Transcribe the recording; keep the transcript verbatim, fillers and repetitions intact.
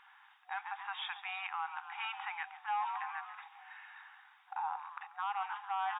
Emphasis should be on the painting itself and it's um, not on the size